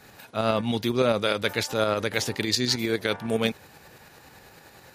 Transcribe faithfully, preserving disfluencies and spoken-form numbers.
eh, motiu d'aquesta crisi i d'aquest moment